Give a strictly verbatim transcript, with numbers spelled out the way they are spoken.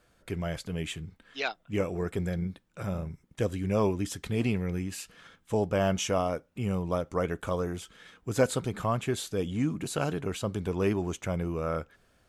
in my estimation. Yeah. The artwork. And then um, Devil You Know, at least the Canadian release, full band shot, you know, a lot brighter colors. Was that something conscious that you decided, or something the label was trying to uh,